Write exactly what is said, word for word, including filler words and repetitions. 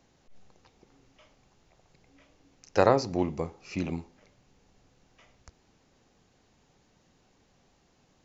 тарас бульба фильм